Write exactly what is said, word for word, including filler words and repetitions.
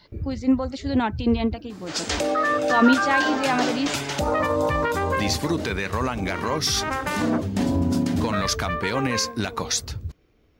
Cuisine বলতে শুধু north ইন্ডিয়ানটাকেই বোঝায়। তো আমি চাই যে আমাদের Disfrute de Roland Garros con los campeones Lacoste.